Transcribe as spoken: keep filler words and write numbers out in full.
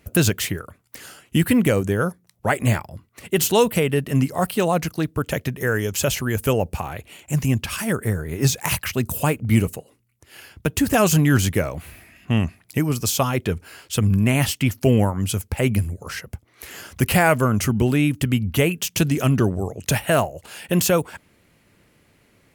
physics here. You can go there right now. It's located in the archaeologically protected area of Caesarea Philippi, and the entire area is actually quite beautiful. But two thousand years ago, hmm, it was the site of some nasty forms of pagan worship. The caverns were believed to be gates to the underworld, to hell, and so